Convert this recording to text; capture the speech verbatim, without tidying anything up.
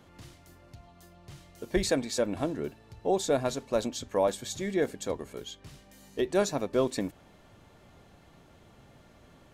The P seventy-seven hundred also has a pleasant surprise for studio photographers. It does have a built-in